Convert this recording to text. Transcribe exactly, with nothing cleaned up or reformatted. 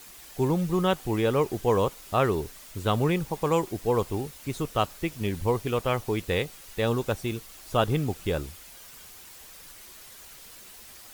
কুৰুমব্ৰুনাড পৰিয়ালৰ ওপৰত আৰু জামোৰিনসকলৰ ওপৰতো কিছু তাত্ত্বিক নিৰ্ভৰশীলতাৰ সৈতে তেওঁলোক আছিল স্বাধীন মুখীয়াল।